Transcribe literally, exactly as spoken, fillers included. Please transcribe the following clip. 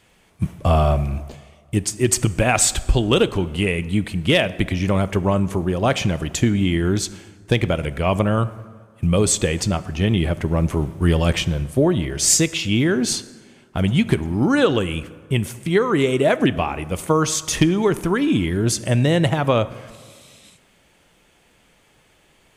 Um, it's it's the best political gig you can get because you don't have to run for re-election every two years. Think about it, a governor in most states, not Virginia, you have to run for re-election in four years. Six years? I mean, you could really infuriate everybody the first two or three years and then have a